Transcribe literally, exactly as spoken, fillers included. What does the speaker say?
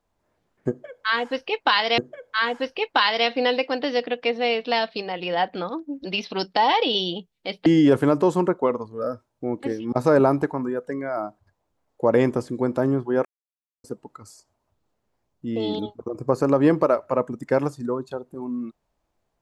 Ay, pues qué padre. Ay, pues qué padre. A final de cuentas, yo creo que esa es la finalidad, ¿no? Disfrutar y estar. Y al final todos son recuerdos, ¿verdad? Como que Pues más adelante, cuando ya tenga cuarenta cincuenta años, voy a recordar las épocas. Y lo sí. importante es pasarla bien para, para platicarlas y luego echarte un,